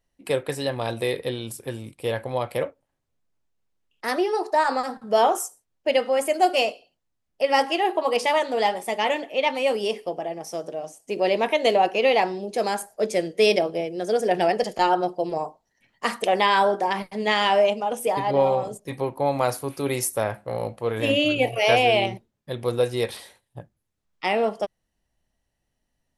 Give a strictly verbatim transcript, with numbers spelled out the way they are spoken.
Creo que se llamaba el de el, el que era como vaquero. A mí me gustaba más Buzz, pero porque siento que el vaquero es como que ya cuando la sacaron era medio viejo para nosotros. Tipo, la imagen del vaquero era mucho más ochentero, que nosotros en los noventa ya estábamos como astronautas, naves, Tipo, marcianos. tipo como más futurista, como por ejemplo Sí, en este caso el, re. el Buzz Lightyear. A mí me gustó.